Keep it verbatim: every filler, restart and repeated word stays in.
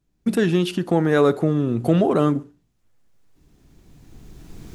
Muita gente que come ela com, com morango.